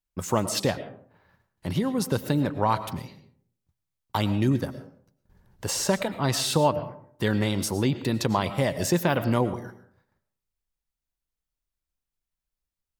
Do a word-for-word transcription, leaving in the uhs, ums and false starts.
the front step. And here was the thing that rocked me. I knew them. The second I saw them, their names leaped into my head as if out of nowhere.